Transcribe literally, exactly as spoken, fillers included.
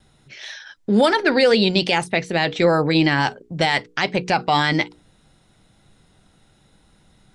One of the really unique aspects about your arena that I picked up on